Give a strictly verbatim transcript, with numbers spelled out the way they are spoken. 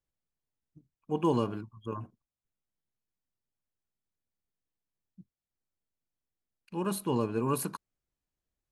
O da olabilir o zaman. Orası da olabilir. Orası